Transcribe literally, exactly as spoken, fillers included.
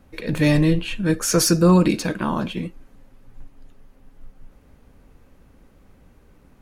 advantage of accessibility technology.